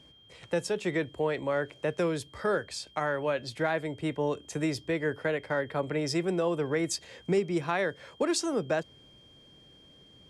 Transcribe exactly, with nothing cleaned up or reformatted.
That's such a good point, Mark, that those perks are what's driving people to these bigger credit card companies, even though the rates may be higher. What are some of the best